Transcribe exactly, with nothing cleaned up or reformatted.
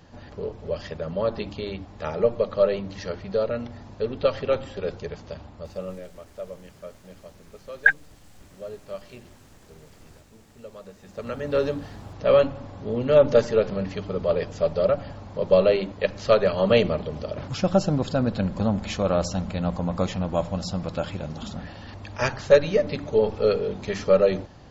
و خدماتی که تعلق به کار انکشافی دارن در رو تاخیراتی صورت گرفته. مثلا یک مکتب میخواد میخواستیم بسازیم ولی تاخیر پول ما در سیستم نمیندازیم، طبعا اونو هم تاثیرات منفی خود بالای اقتصاد داره و بالای اقتصاد عامه مردم داره. مشخصا گفتم میتون کدام کشورها هستن که اینا کمکاشون با افغانستان با تاخیر انداختن؟ اکثریت کشورهای